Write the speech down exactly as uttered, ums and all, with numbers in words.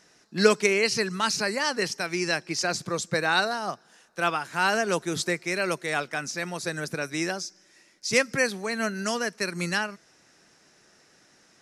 lo que es el más allá de esta vida, quizás prosperada, trabajada, lo que usted quiera, lo que alcancemos en nuestras vidas. Siempre es bueno no determinar